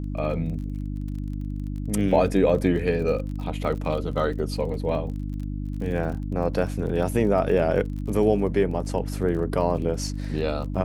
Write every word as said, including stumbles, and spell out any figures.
Um, mm. But I do I do hear that Hashtag Per is a very good song as well. Yeah, no, definitely. I think that, yeah, the one would be in my top three regardless. Yeah.